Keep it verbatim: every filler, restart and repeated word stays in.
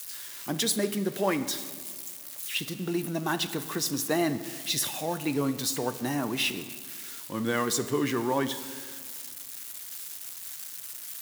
I'm just making the point. If she didn't believe in the magic of Christmas then, she's hardly going to start now, is she? I'm there, I suppose you're right.